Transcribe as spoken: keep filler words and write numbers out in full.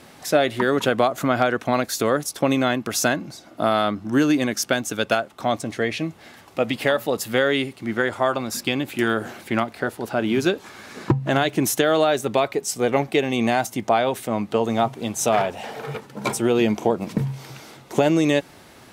Side here, which I bought from my hydroponics store. It's twenty-nine percent, um, really inexpensive at that concentration, but be careful, it's very, it can be very hard on the skin if you're, if you're not careful with how to use it. And I can sterilize the bucket so they don't get any nasty biofilm building up inside. It's really important. Cleanliness.